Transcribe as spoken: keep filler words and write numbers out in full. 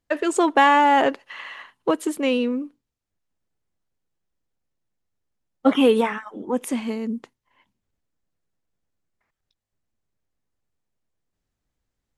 I feel so bad. What's his name? Okay, yeah. What's a hint?